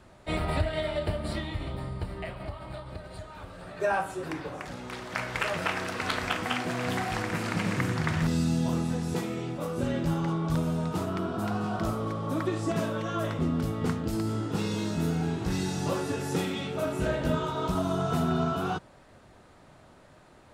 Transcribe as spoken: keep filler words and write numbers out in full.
Grazie Nicola.